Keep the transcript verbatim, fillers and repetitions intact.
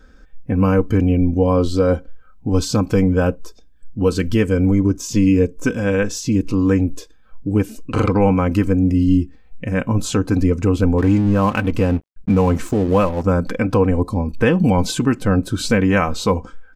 in my opinion, was uh, was something that was a given. We would see it uh, see it linked with Roma, given the uh, uncertainty of Jose Mourinho, and again, knowing full well that Antonio Conte wants to return to Serie A. So